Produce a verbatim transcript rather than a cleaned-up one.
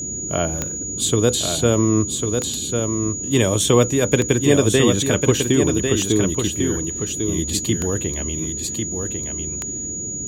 Uh, so that's um, so that's um, you know. So at the but, but at the end know, of the day, so you just kind of push through. When you push through, and you keep your, when you push through, and you just keep working. I mean, you just keep working. I mean.